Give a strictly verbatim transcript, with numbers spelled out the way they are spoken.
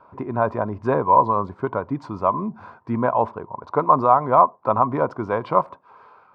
die Inhalte ja nicht selber, sondern sie führt halt die zusammen, die mehr Aufregung haben. Jetzt könnte man sagen, ja, dann haben wir als Gesellschaft